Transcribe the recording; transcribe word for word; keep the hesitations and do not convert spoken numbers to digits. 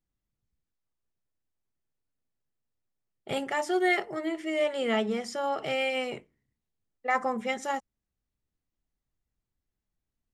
En caso de una infidelidad, y eso, eh, la confianza